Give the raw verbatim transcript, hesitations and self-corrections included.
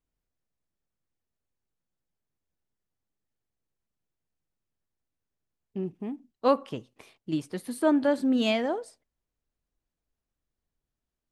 Ujú. Ok, listo. Estos son dos miedos.